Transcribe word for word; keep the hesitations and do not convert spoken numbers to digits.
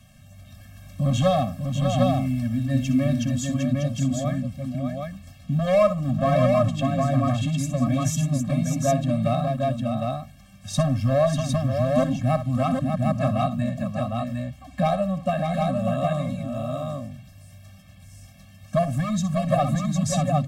já, já, evidentemente, o sonho moro no bairro Martins, Martins também, Sinos também, lugar de andar, lugar de andar, São Jorge, São Jorge, Rapurado, Rapurado, né, Rapurado, né, o cara não tá ali, cara não tá ali, não. Talvez o vereador, o vereador